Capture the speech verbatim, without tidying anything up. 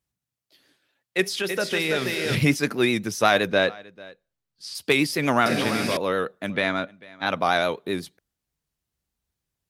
It's just it's that just they that have they basically decided that, decided that spacing around Jimmy Butler and Bam Adebayo is